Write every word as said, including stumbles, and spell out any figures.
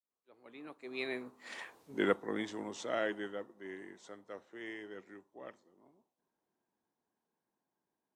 Los molinos que vienen de la provincia de Buenos Aires, de, de Santa Fe, de Río Cuarto, ¿no?